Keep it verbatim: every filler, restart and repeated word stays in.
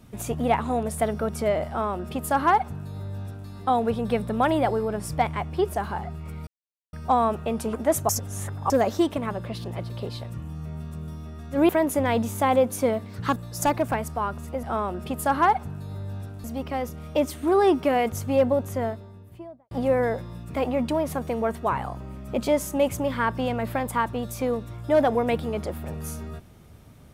To eat at home instead of go to um, Pizza Hut, um, we can give the money that we would have spent at Pizza Hut um, into this box so that he can have a Christian education. The reason friends and I decided to have a sacrifice box is um, Pizza Hut is because it's really good to be able to feel that you're, that you're doing something worthwhile. It just makes me happy and my friends happy to know that we're making a difference.